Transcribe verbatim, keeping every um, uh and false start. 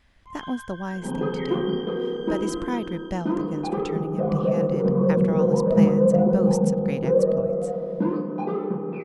That was the wise thing to do, but his pride rebelled against returning empty-handed after all his plans and boasts of great exploits.